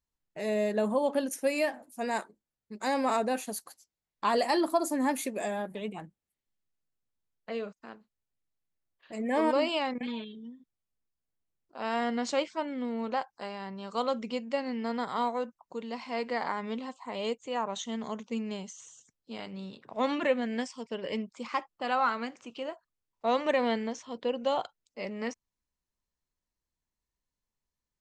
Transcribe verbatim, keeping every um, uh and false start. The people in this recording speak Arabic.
آآ لو هو غلط فيّا فأنا أنا ما أقدرش أسكت، على الأقل خالص أنا هامشي ب بعيد عنه. أيوه فعلًا. إنما والله يعني أنا شايفة إنه لأ، يعني غلط جدًا إن أنا أقعد كل حاجة أعملها في حياتي علشان أرضي الناس، يعني عمر ما الناس هترضى، انتِ حتى لو عملتِ كده عمر ما الناس هترضى. الناس